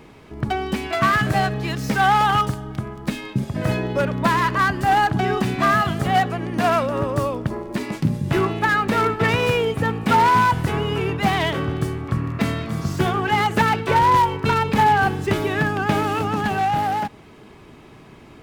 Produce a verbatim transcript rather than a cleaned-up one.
I loved you so, but why I love you, I'll never know. You found a reason for leaving soon as I gave my love to you.